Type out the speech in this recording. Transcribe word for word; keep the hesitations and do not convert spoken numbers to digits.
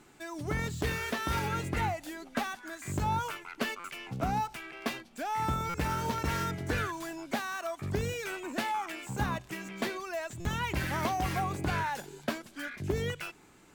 Wishing I was dead, you got me so mixed up. Don't know what I'm doing, got a feeling here inside. Kissed you last night, I almost died. If you keep